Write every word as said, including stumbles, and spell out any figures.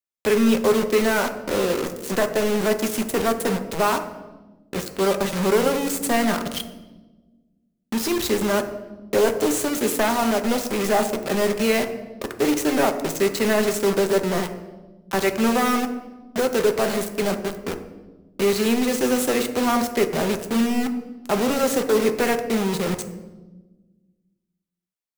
První Orutina s datem dva tisíce dvacet dva je skoro až hororový scénář. Musím přiznat, že letos jsem si sáhla na dno svých zásob energie, o kterých jsem byla přesvědčená, že jsou bezedné. A řeknu vám, byl to dopad hezky na putu. Věřím, že se zase vyšplhám zpět na výcviku a budu zase tou hyperaktivní ženou.